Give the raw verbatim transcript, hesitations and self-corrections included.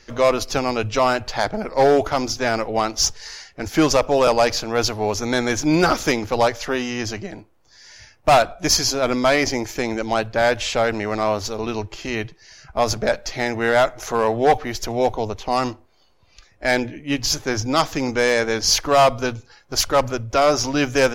God has turned on a giant tap and it all comes down at once and fills up all our lakes and reservoirs, and then there's nothing for like three years again. But this is an amazing thing that my dad showed me when I was a little kid. I was about ten. We were out for a walk. We used to walk all the time. And you just, there's nothing there. There's scrub. The, the scrub that does live there,